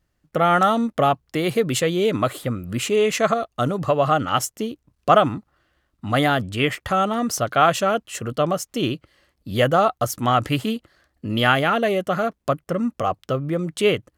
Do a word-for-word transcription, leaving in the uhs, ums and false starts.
त्राणां प्राप्तेः विषये मह्यं विशेषः अनुभवः नास्ति परं मया ज्येष्ठानां सकाशात् श्रुतमस्ति यदा अस्माभिः न्यायालयतः पत्रं प्राप्तव्यं चेत्